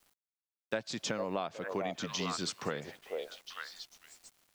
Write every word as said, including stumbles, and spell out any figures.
That's eternal life according to Jesus' prayer.